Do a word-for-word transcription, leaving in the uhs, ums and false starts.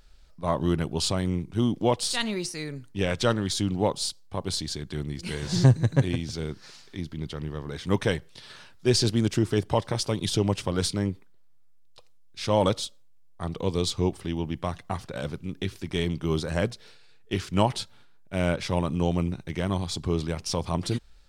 Not ruin it. We'll sign who? What's January soon? Yeah, January soon. What's Papa Cisse doing these days? he's uh, he's been a January revelation. Okay, this has been the True Faith Podcast. Thank you so much for listening. Charlotte and others hopefully will be back after Everton if the game goes ahead. If not, uh, Charlotte and Norman again are supposedly at Southampton.